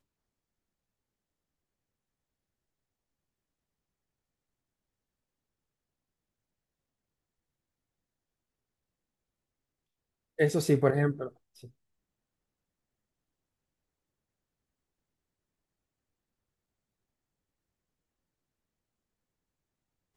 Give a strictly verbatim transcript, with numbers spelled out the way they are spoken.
Eso sí, por ejemplo. Sí.